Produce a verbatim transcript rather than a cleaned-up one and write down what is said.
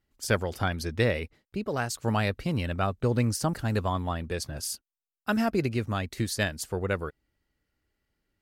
Several times a day, people ask for my opinion about building some kind of online business. I'm happy to give my two cents for whatever